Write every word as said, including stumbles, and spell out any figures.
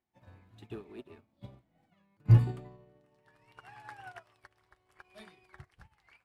to do what we do.